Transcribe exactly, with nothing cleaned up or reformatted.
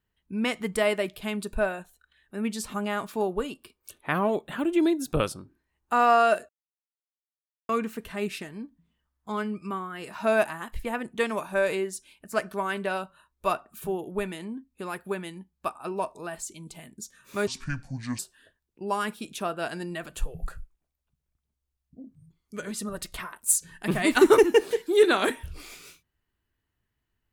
met the day they came to Perth, and we just hung out for a week. How how did you meet this person? Uh, notification on my Her app. If you haven't don't know what Her is, it's like Grindr, but for women who like women, but a lot less intense. Most people just like each other and then never talk. Very similar to cats. Okay, um, you know.